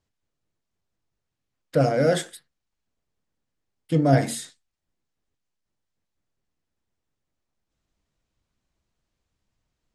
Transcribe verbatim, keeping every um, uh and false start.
Tá, eu acho que que mais?